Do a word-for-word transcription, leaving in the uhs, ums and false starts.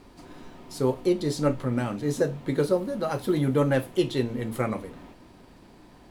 So it is not pronounced. Is that because of that? No, actually, you don't have it in, in front of it.